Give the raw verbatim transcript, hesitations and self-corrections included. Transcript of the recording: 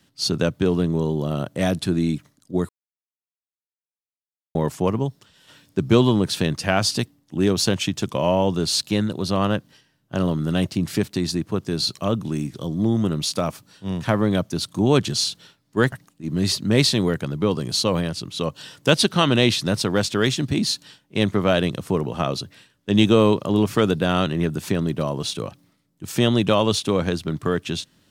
So that building will uh, add to the work more affordable. The building looks fantastic. Leo essentially took all the skin that was on it. I don't know, in the nineteen fifties, they put this ugly aluminum stuff mm. covering up this gorgeous brick. The masonry work on the building is so handsome. So that's a combination. That's a restoration piece and providing affordable housing. Then you go a little further down and you have the Family Dollar store. The Family Dollar store has been purchased.